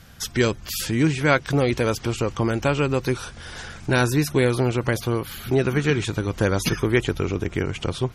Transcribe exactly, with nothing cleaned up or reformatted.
Piotr Jóźwiak. No i teraz proszę o komentarze do tych nazwisk, bo ja rozumiem, że Państwo nie dowiedzieli się tego teraz, tylko wiecie to już od jakiegoś czasu.